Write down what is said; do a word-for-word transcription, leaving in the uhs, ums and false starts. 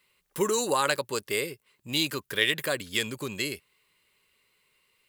ఎప్పుడూ వాడకపోతే నీకు క్రెడిట్ కార్డ్ ఎందుకుంది?